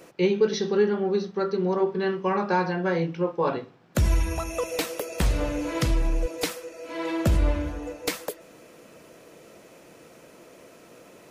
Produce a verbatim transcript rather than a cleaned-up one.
एहीपरि super hero movies प्रति मोर opinion कोन ता जानबा इंट्रो परे।